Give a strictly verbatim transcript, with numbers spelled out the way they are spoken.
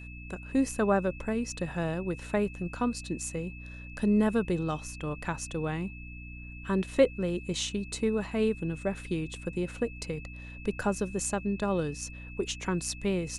that whosoever prays to her with faith and constancy can never be lost or cast away. And fitly is she too a haven of refuge for the afflicted, because of the seven dollars which transpierced